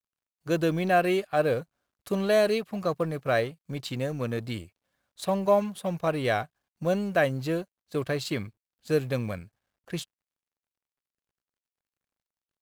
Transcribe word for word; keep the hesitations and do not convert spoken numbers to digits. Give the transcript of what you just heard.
गोदोमिनारि आरो थुनलाइयारि फुंखाफोरनिफ्राय मिथिनो मोनोदि संगम समफारिआ मोन दाइनजो जौथाइसिम जोरदोंमोन। खृ.